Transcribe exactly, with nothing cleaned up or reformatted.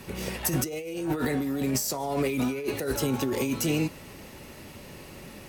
Today we're going to be reading Psalm eighty-eight, thirteen through eighteen.